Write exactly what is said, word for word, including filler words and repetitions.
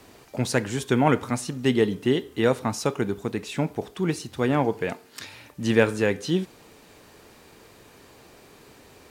consacre justement le principe d'égalité et offre un socle de protection pour tous les citoyens européens. Diverses directives